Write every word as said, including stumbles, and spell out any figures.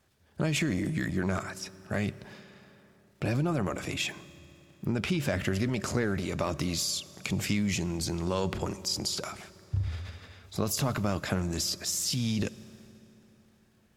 And I assure you, you're, you're not, right? But I have another motivation. And the P factors give me clarity about these confusions and low points and stuff. So let's talk about kind of this seed